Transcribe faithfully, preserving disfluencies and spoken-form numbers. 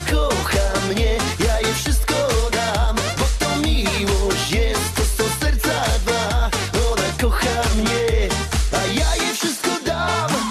kocha mnie, ja jej wszystko dam, bo to miłość jest, to są serca dwa. Ona kocha mnie, a ja jej wszystko dam.